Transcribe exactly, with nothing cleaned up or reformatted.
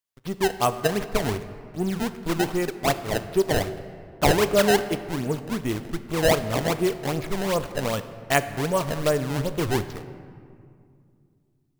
যেহেতু আফগানিস্তানের কুন্দুজ প্রদেশের এক রাজ্যপাল তালেবানের একটি মসজিদে শুক্রবার নামাজে অংশ নেওয়ার সময় এক বোমা হামলায় নিহত হয়েছে।